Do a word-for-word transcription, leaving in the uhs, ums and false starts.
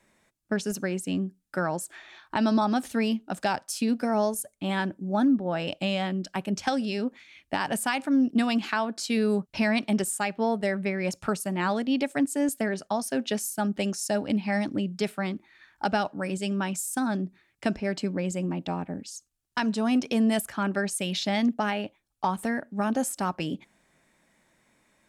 versus raising girls. I'm a mom of three. I've got two girls and one boy. And I can tell you that aside from knowing how to parent and disciple their various personality differences, there is also just something so inherently different about raising my son compared to raising my daughters. I'm joined in this conversation by author Rhonda Stoppe.